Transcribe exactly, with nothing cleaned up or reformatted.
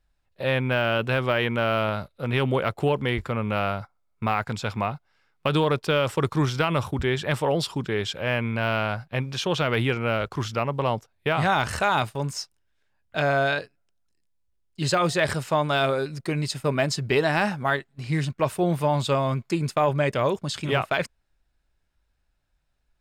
En uh, daar hebben wij een, uh, een heel mooi akkoord mee kunnen uh, maken, zeg maar. Waardoor het uh, voor de Cruisedannen goed is en voor ons goed is. En, uh, en zo zijn wij hier in uh, Cruisedannen beland. Ja. ja, gaaf. Want uh, je zou zeggen van, uh, er kunnen niet zoveel mensen binnen, hè? Maar hier is een plafond van zo'n tien, twaalf meter hoog. Misschien ja. wel vijftien.